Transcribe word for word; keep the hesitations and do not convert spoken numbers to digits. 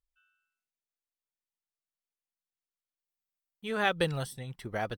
You have been listening to Rabbit